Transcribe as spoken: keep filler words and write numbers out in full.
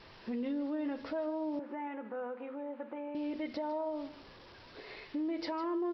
A new winter clothes and a buggy with a baby doll. Me Tom